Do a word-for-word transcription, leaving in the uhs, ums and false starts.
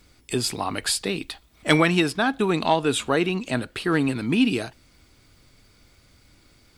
Islamic State. And when he is not doing all this writing and appearing in the media,